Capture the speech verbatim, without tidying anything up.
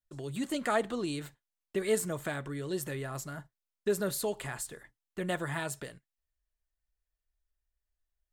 You think I'd believe there is no Fabrial, is there, Jasnah? There's no Soulcaster. There never has been.